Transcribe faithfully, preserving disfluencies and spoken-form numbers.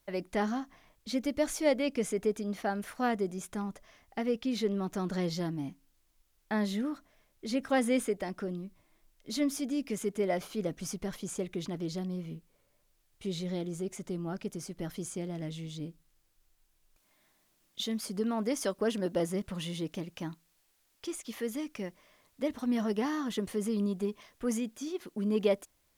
Avec Tara, j'étais persuadée que c'était une femme froide et distante avec qui je ne m'entendrais jamais. Un jour, j'ai croisé cette inconnue. Je me suis dit que c'était la fille la plus superficielle que je n'avais jamais vue. Puis j'ai réalisé que c'était moi qui étais superficielle à la juger. Je me suis demandé sur quoi je me basais pour juger quelqu'un. Qu'est-ce qui faisait que, dès le premier regard, je me faisais une idée positive ou négative